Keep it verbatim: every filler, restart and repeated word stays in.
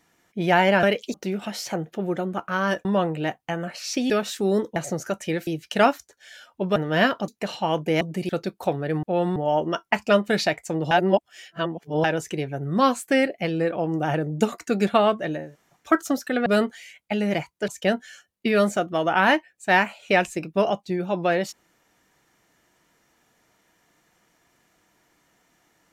Jeg regner ikke at du har kjent på hvordan det er å mangle energi, motivasjon og det som skal til drivkraft, og begynne med at du ikke har det driv for at du kommer i mål med et eller annet prosjekt som du har nå. Om det er å skrive en master, eller om det er en doktorgrad, eller en rapport som skal leve, eller rett og slett. Uansett hva det er, så er jeg helt sikker på at du har bare